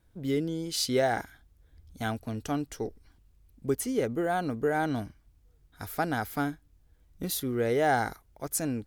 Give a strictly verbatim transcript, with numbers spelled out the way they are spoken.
bebree ni hyia a nyankontɔnto. Bɔti yɛ bere ano bere ano. Afa na afa nsuyire a ɔten